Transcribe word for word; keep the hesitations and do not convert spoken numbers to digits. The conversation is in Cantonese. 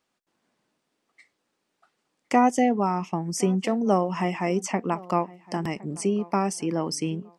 家姐話紅線中路係喺赤鱲角，但係唔知巴士路線